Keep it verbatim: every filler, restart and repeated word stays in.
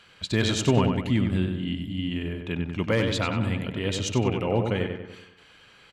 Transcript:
Altså, det er så stor en begivenhed i, i den globale sammenhæng, og det er så stort et overgreb,